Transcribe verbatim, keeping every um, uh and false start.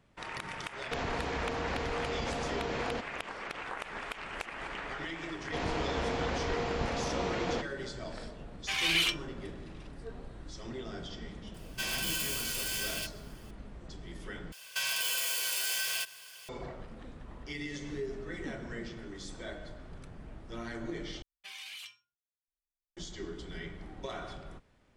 These two are making the dreams of others come true. So many charities help. So much money given. So many lives changed. I consider myself blessed to be a friend. It is with great admiration and respect that I wish Stewart tonight, but